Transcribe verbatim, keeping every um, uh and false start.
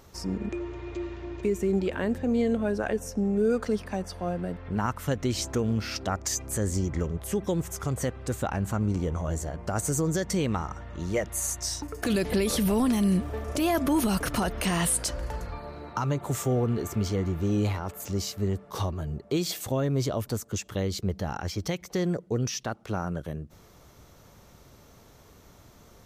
Wir sehen die Einfamilienhäuser als Möglichkeitsräume. Marktverdichtung statt Zersiedlung. Zukunftskonzepte für Einfamilienhäuser. Das ist unser Thema. Jetzt. Glücklich wohnen. Der BUWOG-Podcast. Am Mikrofon ist Michael D W. Herzlich willkommen. Ich freue mich auf das Gespräch mit der Architektin und Stadtplanerin